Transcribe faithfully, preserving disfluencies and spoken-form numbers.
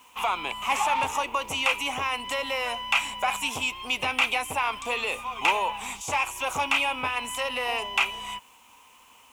فهمه هشم بخوای با دیودی هندله وقتی هیت میدم میگن سمپله و شخص بخوای میان منزله